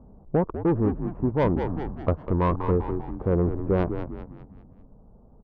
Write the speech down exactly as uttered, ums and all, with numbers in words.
"What is it she wants?" asked the Marquis, turning to Jack.